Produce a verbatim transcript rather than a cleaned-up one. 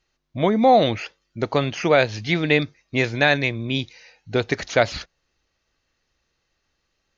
Mój mąż! — dokończyła z dziwnym, nieznanym mi dotychczas